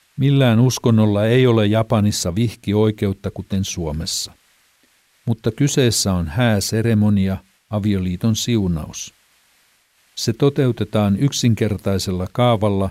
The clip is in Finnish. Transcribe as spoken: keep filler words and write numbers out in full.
Millään uskonnolla ei ole Japanissa vihkioikeutta kuten Suomessa. Mutta kyseessä on hääseremonia, avioliiton siunaus. Se toteutetaan yksinkertaisella kaavalla